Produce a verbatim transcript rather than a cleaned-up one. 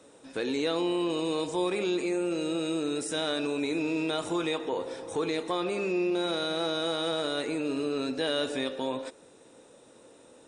فلينظر الإنسان مما خلق خلق من ماء دافق